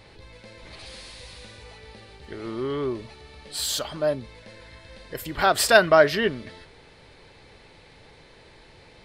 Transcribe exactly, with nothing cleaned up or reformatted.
Ooh. Summon. If you have Stand by Jin.